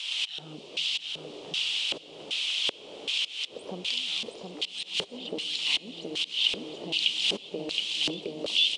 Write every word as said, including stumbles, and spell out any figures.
Um, something else, something else,